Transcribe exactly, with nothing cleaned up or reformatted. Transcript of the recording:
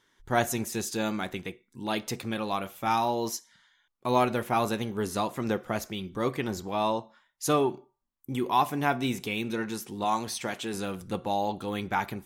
pressing system. I think they like to commit a lot of fouls. A lot of their fouls, I think, result from their press being broken as well. So you often have these games that are just long stretches of the ball going back and